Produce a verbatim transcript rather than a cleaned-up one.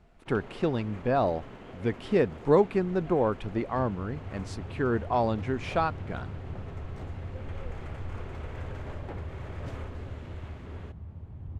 After killing Bell, the Kid broke in the door to the armory and secured Ollinger's shotgun.